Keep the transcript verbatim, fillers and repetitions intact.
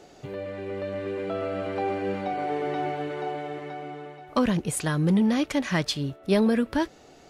Orang Islam menunaikan haji yang merupakan